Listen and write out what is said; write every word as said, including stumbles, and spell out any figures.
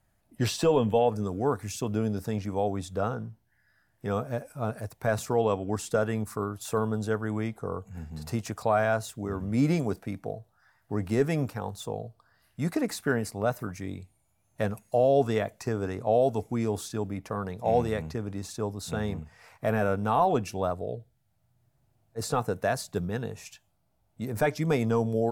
you're still involved in the work. You're still doing the things you've always done. You know, at, uh, at the pastoral level, we're studying for sermons every week or mm-hmm. to teach a class. We're meeting with people. We're giving counsel. You could experience lethargy and all the activity, all the wheels still be turning, all mm-hmm. the activity is still the same. Mm-hmm. And at a knowledge level, it's not that that's diminished. In fact, you may know more